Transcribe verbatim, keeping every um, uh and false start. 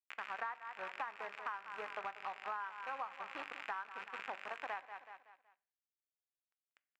สหรัฐเผยการเดินทางเยือนตะวันออกกลางระหว่างวันที่สิบสามถึงสิบหกกรกฎาคม